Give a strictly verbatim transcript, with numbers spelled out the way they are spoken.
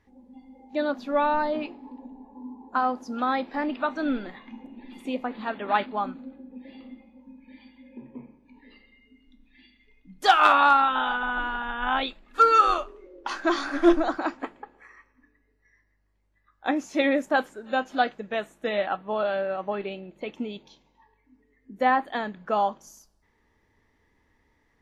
Gonna try out my panic button. See if I can have the right one. Die! I'm serious, that's that's like the best uh, avo uh, avoiding technique. That and G O T S.